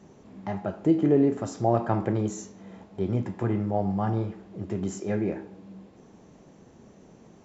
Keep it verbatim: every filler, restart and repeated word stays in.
And particularly for smaller companies, they need to put in more money into this area.